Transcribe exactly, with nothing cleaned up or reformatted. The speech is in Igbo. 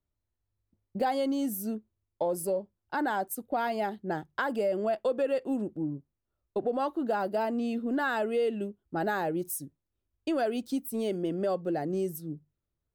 ganye n'izu ọzọ, a na-atụkwa anya na a ga-enwe obere urukpuru. Okpomọkụ ga-aga n'ihu na-arị elu ma na-arịtu. Ị nwere ike itinye mmemme ọbụla n'izu